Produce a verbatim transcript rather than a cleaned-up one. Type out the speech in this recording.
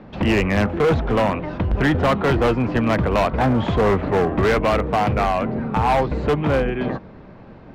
eating, and at first glance, three tacos doesn't seem like a lot. I'm so full. We're about to find out how similar it is